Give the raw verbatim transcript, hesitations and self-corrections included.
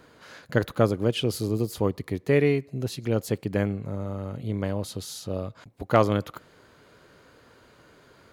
както казах вече, да създадат своите критерии, да си гледат всеки ден а, имейла с а, показването